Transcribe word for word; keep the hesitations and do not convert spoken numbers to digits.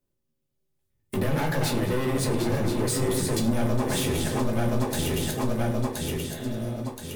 idan aka ce ɗaya bisa gida sai sittin ya zama ashirin, ya zama ashirin, ya zama ashirin.